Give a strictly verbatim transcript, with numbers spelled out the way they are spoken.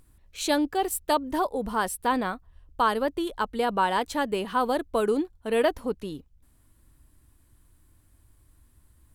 शंकर स्तब्ध उभा असताना पार्वती आपल्या बाळाच्या देहावर पडून रडत होती.